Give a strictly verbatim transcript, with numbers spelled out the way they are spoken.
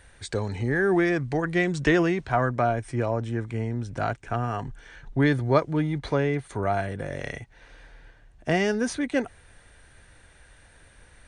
Stone here with Board Games Daily, powered by theology of games dot com, with What Will You Play Friday. And this weekend,